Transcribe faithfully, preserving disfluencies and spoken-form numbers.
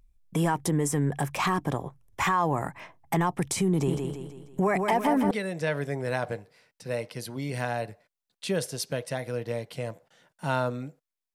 the optimism of capital, power, and opportunity. Wherever we get into everything that happened today, because we had just a spectacular day at camp. Um,